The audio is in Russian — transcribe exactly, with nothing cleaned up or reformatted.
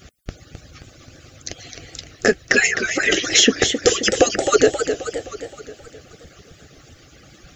Какая выше непогода.